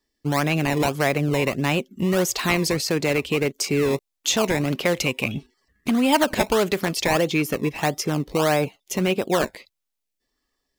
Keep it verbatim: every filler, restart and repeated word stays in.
morning and I love writing late at night. And those times are so dedicated to children and caretaking. And we have a couple of different strategies that we've had to employ to make it work.